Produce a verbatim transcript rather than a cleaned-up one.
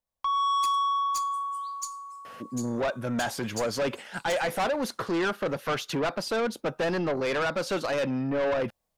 what the message was. Like, I, I thought it was clear for the first two episodes, but then in the later episodes, I had no idea